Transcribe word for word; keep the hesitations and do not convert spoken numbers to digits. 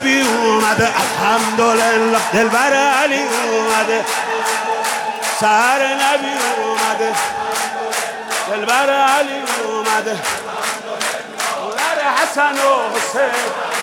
اومده الحمدلله دلبر علی اومده سحر نبی اومده دلبر علی اومده دلبر حسن و حسین